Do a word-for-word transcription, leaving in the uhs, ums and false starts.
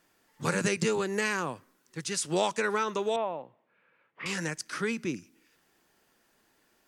What are they doing now? They're just walking around the wall. Man, that's creepy.